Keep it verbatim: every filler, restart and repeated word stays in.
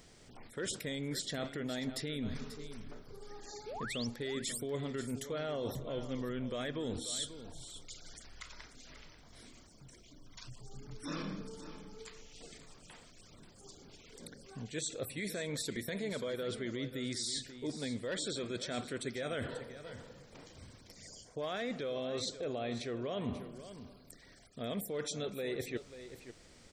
First Kings chapter nineteen. It's on page four hundred twelve of the Maroon Bibles. Just a few things to be thinking about as we read these opening verses of the chapter together. Why does Elijah run? Now, unfortunately, if you're